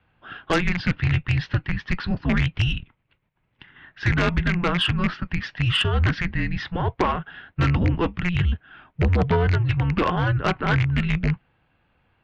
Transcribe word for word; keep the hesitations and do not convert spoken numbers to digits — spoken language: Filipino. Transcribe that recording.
Ayon sa Philippine Statistics Authority. Sinabi ng National Statistician na si Dennis Mapa na noong Abril, bumaba ng limang daan at anim na libong